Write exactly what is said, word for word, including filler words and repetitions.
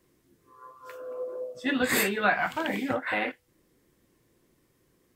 She looking at you like, are you okay?